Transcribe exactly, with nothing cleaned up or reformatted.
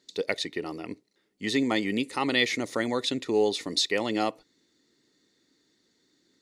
to execute on them. Using my unique combination of frameworks and tools from scaling up